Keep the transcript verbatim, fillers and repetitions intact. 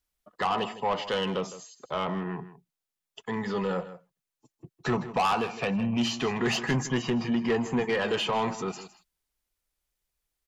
gar nicht vorstellen, dass ähm, irgendwie so eine globale Vernichtung durch künstliche Intelligenz eine reelle Chance ist.